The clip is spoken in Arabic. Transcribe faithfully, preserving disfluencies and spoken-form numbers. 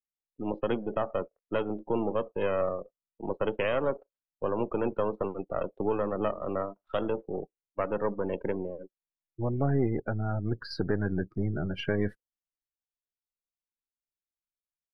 المصاريف بتاعتك لازم تكون مغطية مصاريف عيالك، ولا ممكن انت مثلا انت تقول انا لا انا خلف وبعدين ربنا يكرمني يعني؟ والله أنا ميكس بين الاتنين. أنا شايف